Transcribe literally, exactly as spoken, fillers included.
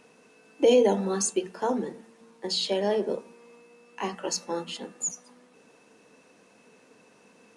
Data must be common and shareable across functions.